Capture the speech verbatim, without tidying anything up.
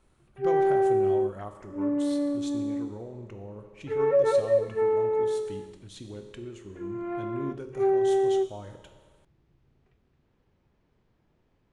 About half an hour afterwards, listening at her own door, she heard the sound of her uncle's feet as he went to his room, and knew that the house was quiet.